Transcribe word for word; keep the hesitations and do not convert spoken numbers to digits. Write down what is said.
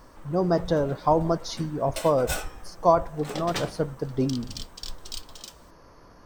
No matter how much he offered, Scott would not accept the deal.